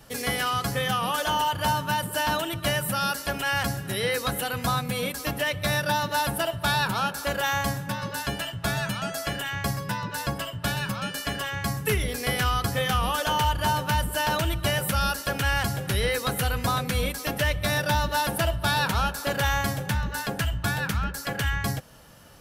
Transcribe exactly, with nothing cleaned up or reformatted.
उनके साथ में देव शर्मा मीत जय के रवा सर पे हाथ रे तीन आँख और रवा से उनके साथ में देव शर्मा मीत जय के रवा सर पे हाथ रे।